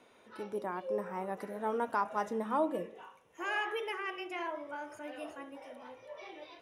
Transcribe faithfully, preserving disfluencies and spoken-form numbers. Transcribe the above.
कि विराट नहाएगा कि रौनक आप आज नहाओगे? हाँ अभी नहाने जाऊंगा खाने खाने के बाद।